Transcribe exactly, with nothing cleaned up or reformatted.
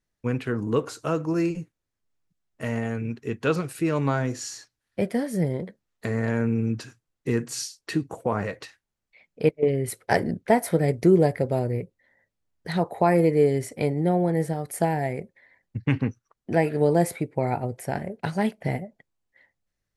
winter looks ugly and it doesn't feel nice. It doesn't. And it's too quiet. It is. I, that's what I do like about it. How quiet it is, and no one is outside. Like, well, less people are outside. I like that.